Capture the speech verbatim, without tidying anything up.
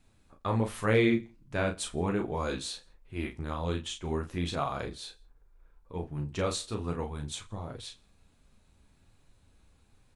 I'm afraid that's what it was, he acknowledged. Dorothy's eyes opened just a little in surprise.